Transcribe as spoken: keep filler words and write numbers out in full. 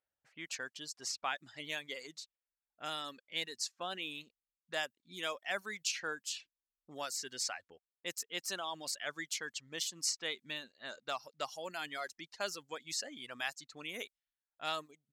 a few churches despite my young age. Um, and it's funny that, you know, every church wants to disciple. It's it's in almost every church mission statement, uh, the the whole nine yards, because of what you say, you know, Matthew twenty-eight. Um,